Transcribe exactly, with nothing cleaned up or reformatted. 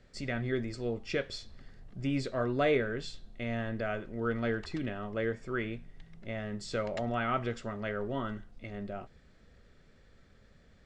See down here these little chips. These are layers, and uh, we're in layer two now, layer three, and so all my objects were on layer one, and uh,